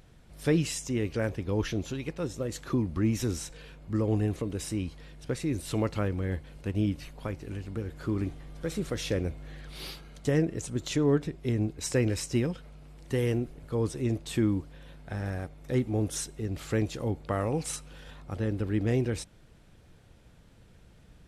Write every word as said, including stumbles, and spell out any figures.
face the Atlantic Ocean, so you get those nice cool breezes blown in from the sea, especially in summertime where they need quite a little bit of cooling, especially for Shannon. Then it's matured in stainless steel, then goes into uh, eight months in French oak barrels, and then the remainder